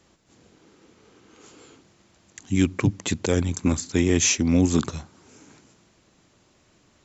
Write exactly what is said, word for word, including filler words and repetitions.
ютуб титаник настоящий музыка